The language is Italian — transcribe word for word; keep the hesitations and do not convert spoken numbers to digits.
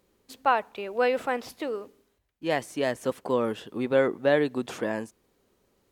Party. Were you friends too? Yes, yes, of course. We were very good friends.